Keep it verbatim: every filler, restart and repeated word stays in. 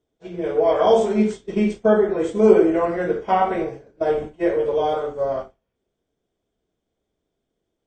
heating in water. Also heats, heats perfectly smooth. You don't hear the popping like you get with a lot of uh,